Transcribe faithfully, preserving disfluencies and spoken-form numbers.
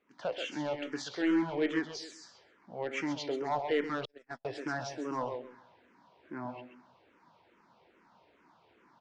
touch you know, to the screen widgets or change the wallpapers. They have this nice little, you know,